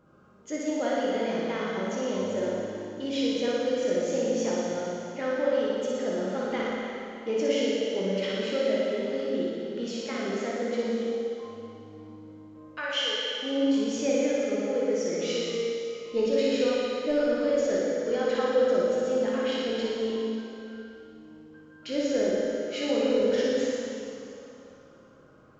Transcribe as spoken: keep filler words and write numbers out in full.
资金管理的两大黄金原则，一是将亏损限于小额，让获利尽可能放大，也就是我们常说的盈亏比必须大于三分之一。二是应局限任何部位的损失，也就是说，任何亏损不要超过总资金的二十分之一。止损是我用无数次。